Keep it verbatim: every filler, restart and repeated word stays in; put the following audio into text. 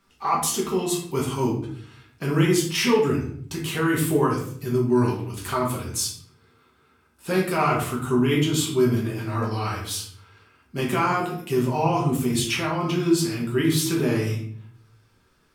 obstacles with hope, and raise children to carry forth in the world with confidence. Thank God for courageous women in our lives. May God give all who face challenges and griefs today